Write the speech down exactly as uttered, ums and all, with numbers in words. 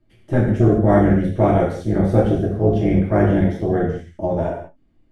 temperature requirement of these products, you know, such as the cold chain, cryogenic storage, all that.